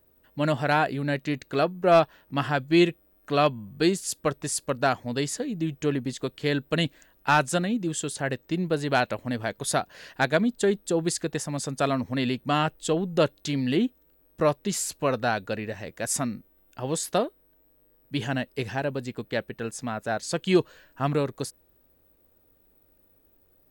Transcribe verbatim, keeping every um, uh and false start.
मनोहरा United club र Mahavir club बीच प्रतिस्पर्धा हुँदैछ। यी दुई टोली बीचको खेल पनि आज नै दिउँसो साढे तीन बजेबाट हुने भएको छ। आगामी चैत चौबिस गतेसम्म सञ्चालन हुने लिगमा चौध टिमले प्रतिस्पर्धा गरिरहेका छन्। हवस् त बिहान एघार बजेको क्यापिटल समाचार सकियो। हाम्रो अर्को